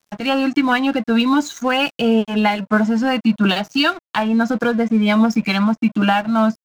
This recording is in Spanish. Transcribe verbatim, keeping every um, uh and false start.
materia de último año que tuvimos fue eh, la, el proceso de titulación. Ahí nosotros decidíamos si queremos titularnos